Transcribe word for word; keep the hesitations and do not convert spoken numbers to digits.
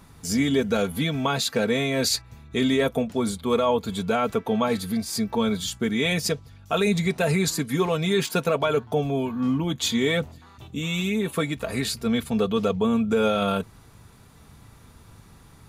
Zília Davi Mascarenhas. Ele é compositor autodidata com mais de vinte e cinco anos de experiência. Além de guitarrista e violonista, trabalha como luthier e foi guitarrista também, fundador da banda